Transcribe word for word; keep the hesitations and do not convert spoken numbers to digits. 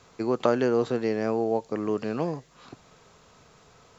they go toilet also they never walk alone you know